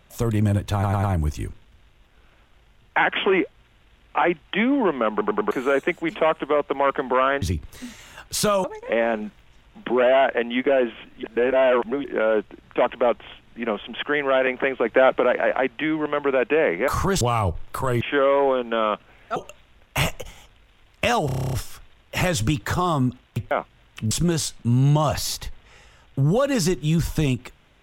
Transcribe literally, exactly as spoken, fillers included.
thirty minute time with you? Actually, I do remember because I think we talked about the Mark and Brian. So and Brad and you guys and I uh, talked about you know some screenwriting things like that. But I, I, I do remember that day. Yeah. Chris, wow, crazy show and uh, Elf has become a yeah. Christmas must. What is it you think